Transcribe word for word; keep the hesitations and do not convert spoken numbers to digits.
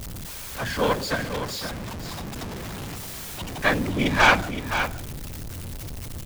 a short sentence. And we have, we have